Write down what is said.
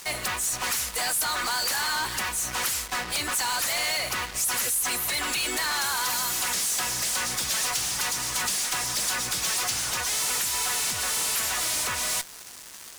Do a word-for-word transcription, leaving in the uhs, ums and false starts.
Der Sommer lacht im Tal, es tief in die Nacht.